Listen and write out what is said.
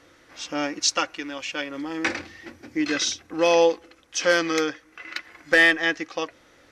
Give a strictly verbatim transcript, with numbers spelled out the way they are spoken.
So it's stuck in there, I'll show you in a moment. You just roll, turn the band anti-clock.